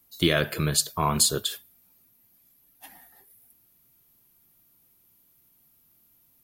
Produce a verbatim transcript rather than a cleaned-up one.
the alchemist answered.